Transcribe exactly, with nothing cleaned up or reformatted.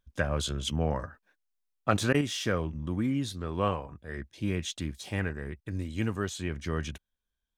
thousands more. On today's show, Louise Milone, a P H D candidate in the University of Georgia